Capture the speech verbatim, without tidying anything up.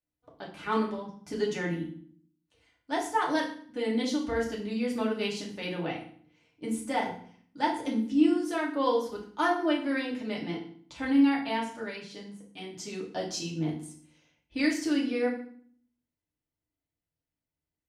accountable to the journey. Let's not let the initial burst of New Year's motivation fade away. Instead, let's infuse our goals with unwavering commitment, turning our aspirations into achievements. Here's to a year